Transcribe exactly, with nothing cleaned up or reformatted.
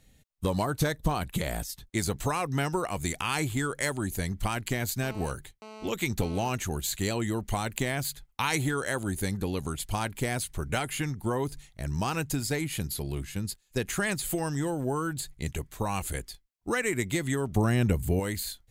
The Martech Podcast is a proud member of the I Hear Everything Podcast Network. Looking to launch or scale your podcast? I Hear Everything delivers podcast production, growth, and monetization solutions that transform your words into profit. Ready to give your brand a voice?